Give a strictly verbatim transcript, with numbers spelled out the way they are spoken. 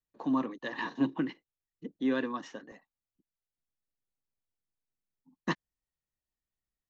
困るみたいなのをね、言われましたね。